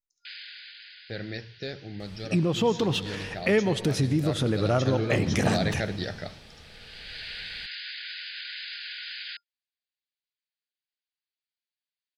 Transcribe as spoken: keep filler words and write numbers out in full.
Y nosotros hemos decidido celebrarlo en grande.